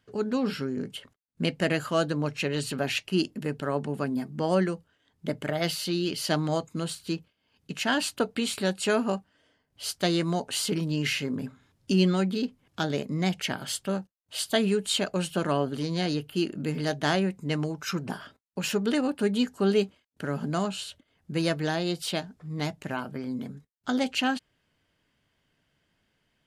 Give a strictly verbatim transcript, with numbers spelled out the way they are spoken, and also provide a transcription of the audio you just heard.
одужують. Ми переходимо через важкі випробування болю, депресії, самотності і часто після цього стаємо сильнішими. Іноді, але не часто, стаються оздоровлення, які виглядають немов чуда. Особливо тоді, коли прогноз виявляється неправильним. Але час